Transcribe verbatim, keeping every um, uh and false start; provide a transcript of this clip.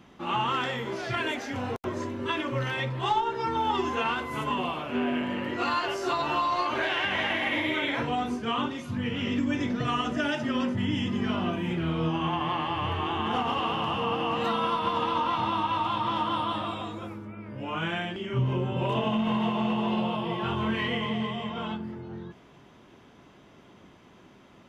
I shall excuse and you break all the rules. That's amore. That's amore. When you once down the street with the clouds at your feet, you're in love. When you walk in a dream.